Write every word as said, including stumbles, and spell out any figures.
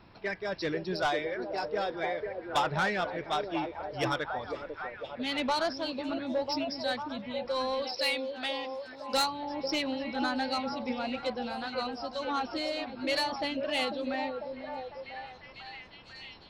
क्या क्या चैलेंजेस आए हैं, क्या क्या जो है बाधाएं आपने पार की यहाँ तक पहुँचे? मैंने बारह साल की उम्र में बॉक्सिंग स्टार्ट की थी, तो उस टाइम मैं गांव से हूँ, धनाना गांव से, भिवानी के धनाना गांव से, तो वहाँ से मेरा सेंटर है जो मैं